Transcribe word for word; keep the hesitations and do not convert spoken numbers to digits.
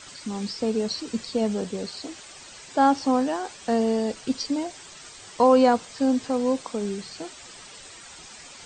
Onu seriyorsun, ikiye bölüyorsun. Daha sonra e, içine o yaptığın tavuğu koyuyorsun.